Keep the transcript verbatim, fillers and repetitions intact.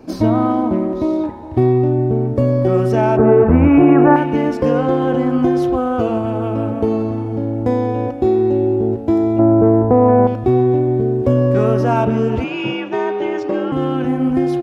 songs, 'cause I believe that there's good in this world, 'cause I believe